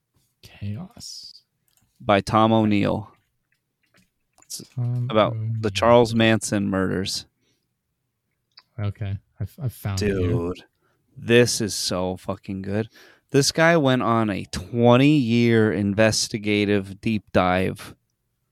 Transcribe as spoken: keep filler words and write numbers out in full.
Chaos by Tom O'Neill. It's Tom about O'Neill. The Charles Manson murders. Okay, I've, I've found Dude, it. Dude, this is so fucking good. This guy went on a twenty-year investigative deep dive